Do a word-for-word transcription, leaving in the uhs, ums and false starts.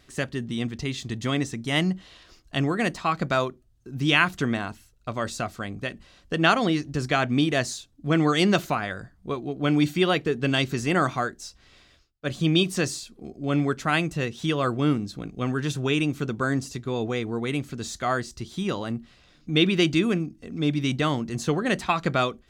accepted the invitation to join us again. And we're going to talk about the aftermath of our suffering, that that not only does God meet us when we're in the fire, when we feel like the, the knife is in our hearts, but he meets us when we're trying to heal our wounds, when, when we're just waiting for the burns to go away. We're waiting for the scars to heal. And maybe they do and maybe they don't. And so we're going to talk about